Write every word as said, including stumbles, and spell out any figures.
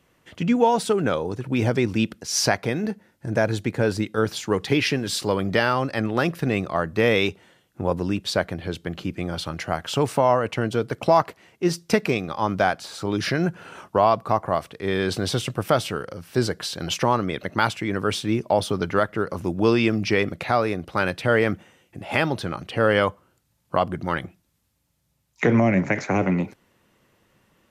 Did you also know that we have a leap second, and that is because the Earth's rotation is slowing down and lengthening our day? And while the leap second has been keeping us on track so far, it turns out the clock is ticking on that solution. Rob Cockcroft is an assistant professor of physics and astronomy at McMaster University, also the director of the William J. McCallion Planetarium in Hamilton, Ontario. Rob, good morning. Good morning. Thanks for having me.